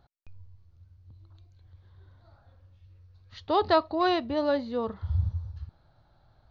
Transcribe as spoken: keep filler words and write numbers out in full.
что такое белозер